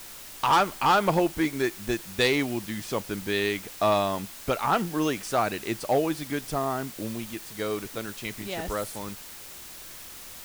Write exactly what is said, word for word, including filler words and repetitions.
I'm I'm hoping that, that they will do something big, um, but I'm really excited. It's always a good time when we get to go to Thunder Championship yes. Wrestling.